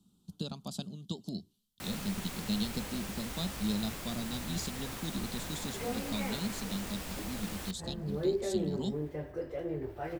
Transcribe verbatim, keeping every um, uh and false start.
peta rampasan untukku. Ya, yang ketiga. Dan yang ketiga, keempat ialah para nabi sebelumku diutus khusus untuk kaumnya, sedangkan aku diutuskan untuk seluruh